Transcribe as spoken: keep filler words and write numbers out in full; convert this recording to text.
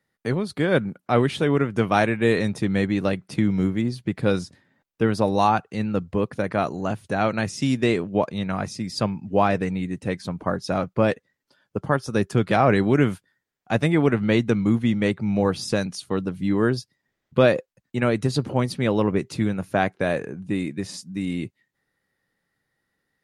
It was good. I wish they would have divided it into maybe like two movies because there was a lot in the book that got left out. And I see they, you know, I see some why they need to take some parts out, but the parts that they took out, it would have, I think it would have made the movie make more sense for the viewers. But, you know, it disappoints me a little bit too in the fact that the, this, the,